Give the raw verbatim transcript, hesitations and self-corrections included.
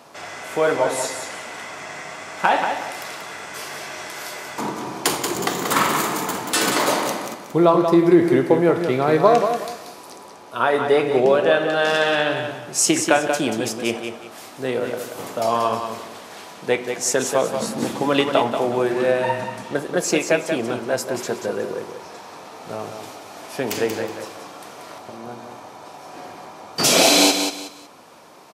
Forvask her. Hvor lang tid bruker du på mjølkinga, Ivar? Nei, det går en eh, cirka en times tid. Det gjør det. Da, det, det kommer litt an på hvor... Eh, men, men cirka en time, det er stort sett det det går. Da fungerer det greit.